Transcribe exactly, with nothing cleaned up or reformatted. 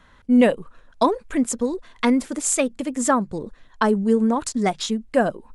No, on principle, and for the sake of example, I will not let you go.